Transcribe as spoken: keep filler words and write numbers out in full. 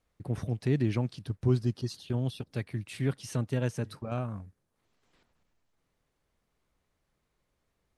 confronté, des gens qui te posent des questions sur ta culture, qui s'intéressent à toi.